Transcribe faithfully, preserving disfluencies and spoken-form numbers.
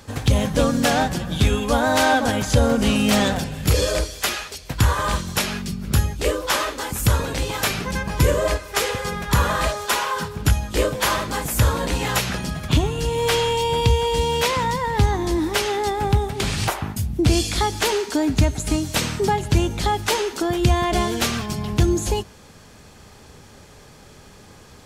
Kedona, you are my Sonia. You are, you are my Sonia. You, you are, are, you are my Sonia. Hey, देखा तुमको जब से, बस देखा तुमको यारा, तुमसे